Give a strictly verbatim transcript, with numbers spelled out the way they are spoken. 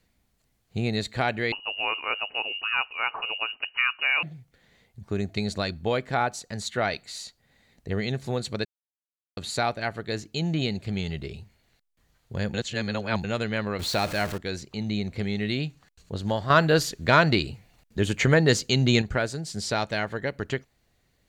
He and his cadre, including things like boycotts and strikes. They were influenced by the of South Africa's Indian community. Another member of South Africa's Indian community was Mohandas Gandhi. There's a tremendous Indian presence in South Africa, particularly